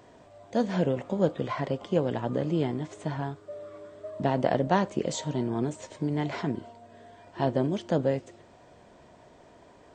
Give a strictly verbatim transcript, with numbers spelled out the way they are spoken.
تظهر القوة الحركية والعضلية نفسها بعد أربعة أشهر ونصف من الحمل. هذا مرتبط